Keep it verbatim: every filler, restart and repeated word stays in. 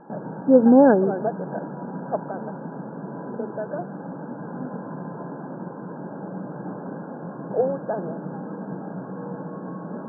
He is married.